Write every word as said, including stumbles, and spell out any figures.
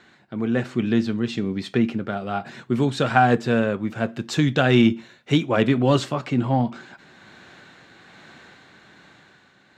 and we're left with Liz and Rishi. We'll be speaking about that. We've also had uh, we've had the two day heat wave. It was fucking hot.